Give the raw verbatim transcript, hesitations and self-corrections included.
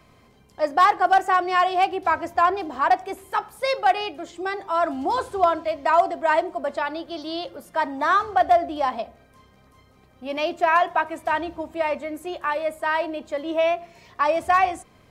इस बार खबर सामने आ रही है कि पाकिस्तान ने भारत के सबसे बड़े दुश्मन और मोस्ट वांटेड दाऊद इब्राहिम को बचाने के लिए उसका नाम बदल दिया है। ये नई चाल पाकिस्तानी खुफिया एजेंसी आई एस आई ने चली है। I S I